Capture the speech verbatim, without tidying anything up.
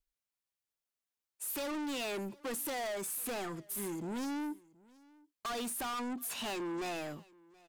少年不识小子咪，爱上前了